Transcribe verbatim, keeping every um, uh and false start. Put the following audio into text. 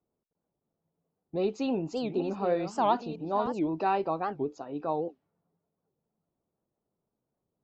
你知唔知點去沙田安耀街嗰間缽仔糕